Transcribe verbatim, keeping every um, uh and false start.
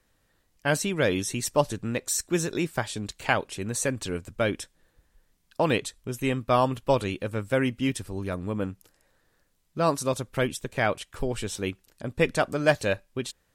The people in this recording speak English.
As he rose, he spotted an exquisitely fashioned couch in the centre of the boat. On it was the embalmed body of a very beautiful young woman. Lancelot approached the couch cautiously and picked up the letter which